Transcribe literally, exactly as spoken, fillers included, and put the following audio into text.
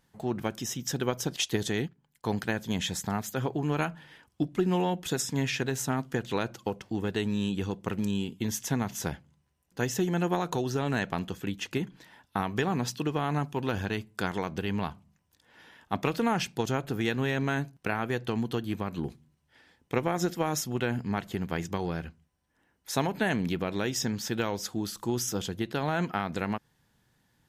roku dva tisíce dvacet čtyři, konkrétně šestnáctého února, uplynulo přesně šedesát pět let od uvedení jeho první inscenace. Ta se jmenovala Kouzelné pantoflíčky a byla nastudována podle hry Karla Drimla. A proto náš pořad věnujeme právě tomuto divadlu. Provázet vás bude Martin Weisbauer. V samotném divadle jsem si dal schůzku s ředitelem a drama